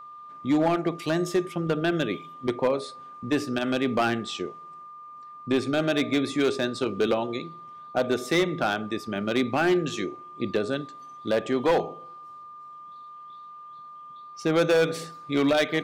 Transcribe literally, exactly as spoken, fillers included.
You want to cleanse it from the memory because this memory binds you. This memory gives you a sense of belonging. At the same time, this memory binds you, it doesn't let you go. See, whether you like it